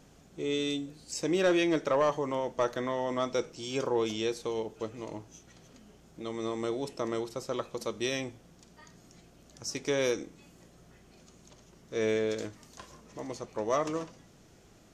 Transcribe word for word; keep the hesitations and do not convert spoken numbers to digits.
Eh, se mira bien el trabajo, no, para que no, no ande tierro y eso, pues no, no, no me gusta, me gusta hacer las cosas bien. Así que eh, vamos a probarlo.